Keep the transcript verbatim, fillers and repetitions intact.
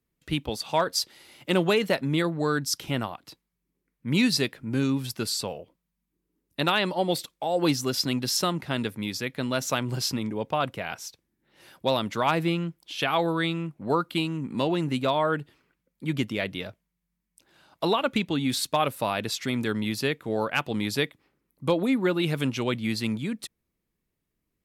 people's hearts in a way that mere words cannot. Music moves the soul. And I am almost always listening to some kind of music unless I'm listening to a podcast. While I'm driving, showering, working, mowing the yard, you get the idea. A lot of people use Spotify to stream their music or Apple Music, but we really have enjoyed using YouTube.